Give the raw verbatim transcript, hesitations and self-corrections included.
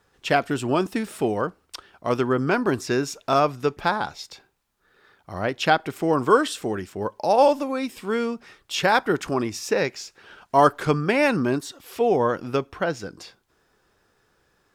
Chapters one through four are the remembrances of the past. All right, chapter four and verse forty-four, all the way through chapter twenty-six are commandments for the present.